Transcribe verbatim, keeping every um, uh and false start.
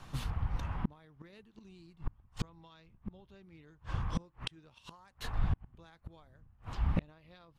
my red lead from my multimeter hooked to the hot black wire, and I have